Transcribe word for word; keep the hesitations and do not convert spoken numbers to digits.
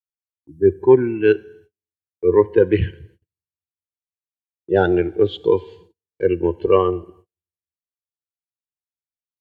بكل رتبها، يعني الأسقف، المطران،